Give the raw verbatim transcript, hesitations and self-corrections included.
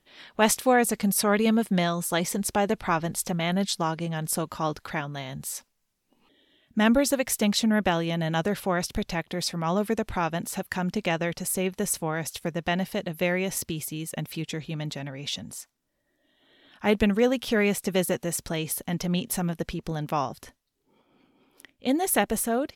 Westfor is a consortium of mills licensed by the province to manage logging on so-called Crown lands. Members of Extinction Rebellion and other forest protectors from all over the province have come together to save this forest for the benefit of various species and future human generations. I had been really curious to visit this place and to meet some of the people involved. In this episode,